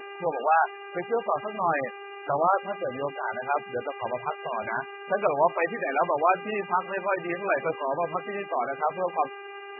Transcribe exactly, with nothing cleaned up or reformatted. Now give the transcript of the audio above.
ครูบอกว่าไปเที่ยวต่อสักหน่อยแต่ว่าถ้าเกิดมีโอกาสนะครับเดี๋ยวจะขอมาพักต่อนะถ้าเกิดว่าไปที่ไหนแล้วบอกว่าที่พักไม่ค่อยดีเท่าไหร่ก็ขอมาพักที่นี่ต่อนะครับเพื่อความ